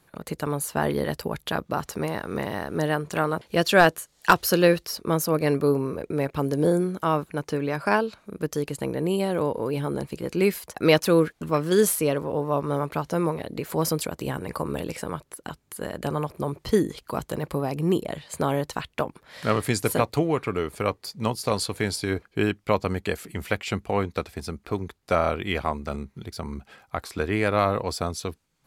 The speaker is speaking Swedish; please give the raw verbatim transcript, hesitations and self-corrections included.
Och tittar man Sverige rätt hårt drabbat med, med, med räntor och annat. Jag tror att absolut man såg en boom med pandemin av naturliga skäl. Butiker stängde ner och, och e-handeln fick ett lyft. Men jag tror vad vi ser och vad man pratar med många, det är få som tror att e-handeln kommer liksom att, att den har nått någon peak och att den är på väg ner. Snarare tvärtom. Ja, men finns det så platåer tror du? För att någonstans så finns det ju, vi pratar mycket inflection point, att det finns en punkt där e-handeln liksom accelererar och sen så